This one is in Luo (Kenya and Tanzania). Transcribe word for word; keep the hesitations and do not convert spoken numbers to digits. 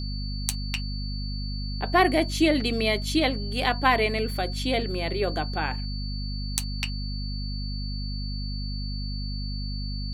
apar gachiel di mia achiel gi apar en eluf achiel mia ariyo gapar.